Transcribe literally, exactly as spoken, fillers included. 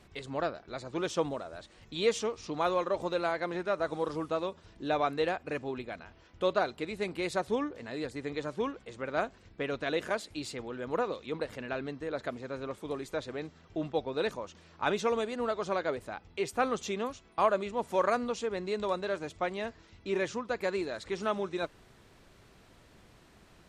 es morada, las azules son moradas. Y eso, sumado al rojo de la camiseta, da como resultado la bandera republicana. Total, que dicen que es azul, en Adidas dicen que es azul, es verdad, pero te alejas y se vuelve morado. Y hombre, generalmente las camisetas de los futbolistas se ven un poco de lejos. A mí solo me viene una cosa a la cabeza. Están los chinos ahora mismo forrándose vendiendo banderas de España y resulta que Adidas, que es una multinacional